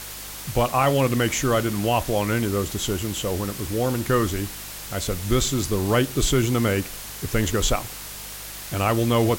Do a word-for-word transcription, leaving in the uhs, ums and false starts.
But I wanted to make sure I didn't waffle on any of those decisions, so when it was warm and cozy, I said, this is the right decision to make if things go south. And I will know what